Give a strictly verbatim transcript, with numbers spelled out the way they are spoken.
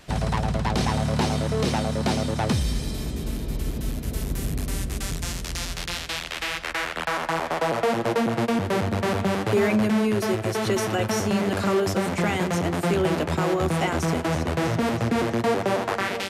Hearing the music is just like seeing the colors of trance and feeling the power of acid.